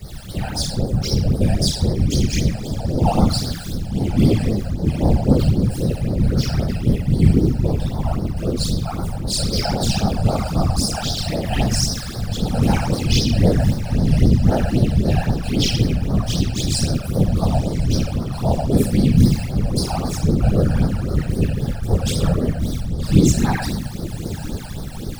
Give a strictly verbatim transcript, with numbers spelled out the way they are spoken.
Please act.